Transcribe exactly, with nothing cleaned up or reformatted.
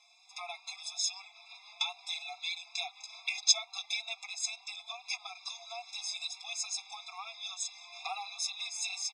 Cruz Azul ante el América. El Chaco tiene presente el gol que marcó un antes y después hace cuatro años para los celestes.